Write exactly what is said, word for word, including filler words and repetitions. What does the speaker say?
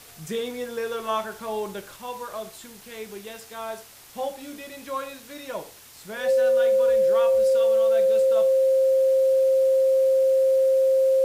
Damian Lillard locker code, the cover of two K. But yes, guys, hope you did enjoy this video. Smash that like button, drop the sub, and all that good stuff.